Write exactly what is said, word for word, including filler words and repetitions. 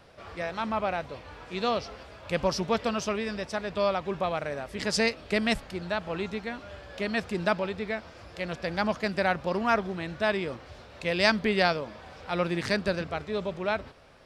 y además más barato. Y dos, que por supuesto no se olviden de echarle toda la culpa a Barreda. Fíjese qué mezquindad política, qué mezquindad política que nos tengamos que enterar por un argumentario que le han pillado a los dirigentes del Partido Popular